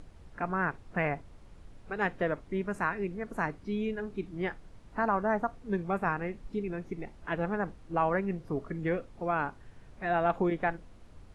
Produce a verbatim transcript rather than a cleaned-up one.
ก็มากแต่มันอาจจะแบบมีภาษาอื่นเนี่ยภาษาจีนอังกฤษเนี่ยถ้าเราได้สักหนึ่งภาษาในจีนหรืออังกฤษเนี่ยอาจจะทำให้เราได้เงินสูงขึ้นเยอะเพราะว่าเวลาเราคุยกัน